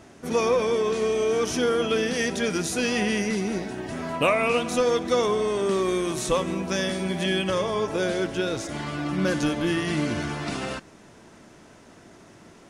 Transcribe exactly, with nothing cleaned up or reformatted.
Flow surely to the sea, darling, so it goes. Some things, you know, they're just meant to be.